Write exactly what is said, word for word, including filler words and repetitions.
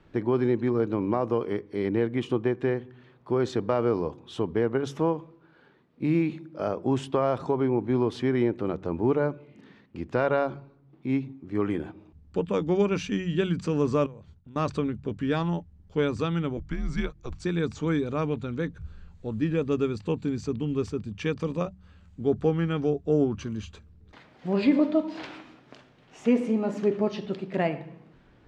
Те години било едно младо енергично дете кое се бавело со берберство и а, уз тоа хоби му било свирењето на тамбура, гитара и виолина. Потоа говореше и Јелица Лазарова, наставник по пијано, која замина во пензија, а целиот свој работен век од илјада деветстотини седумдесет и четврта го помина во ово училиште. Во животот се си има свој почеток и крај.